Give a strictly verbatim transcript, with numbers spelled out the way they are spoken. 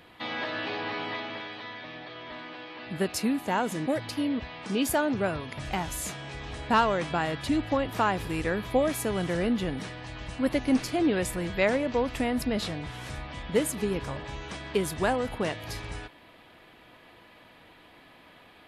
The two thousand fourteen Nissan Rogue S. Powered by a two point five liter four-cylinder engine with a continuously variable transmission, this vehicle is well equipped.